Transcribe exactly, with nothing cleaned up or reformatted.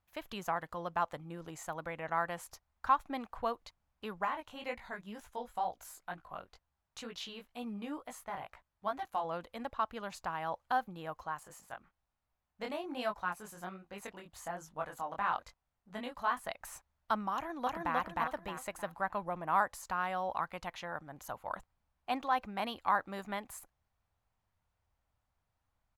fifties article about the newly celebrated artist, Kaufman, quote, eradicated her youthful faults, unquote, to achieve a new aesthetic, one that followed in the popular style of neoclassicism. The name neoclassicism basically says what it's all about. The new classics, a modern look modern back, look back at the basics of Greco-Roman art, style, architecture, and so forth. And like many art movements,